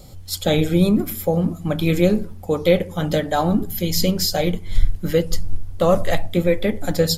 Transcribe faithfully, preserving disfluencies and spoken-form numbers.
Styrene foam material coated on the down-facing side with torque-activated adjustment.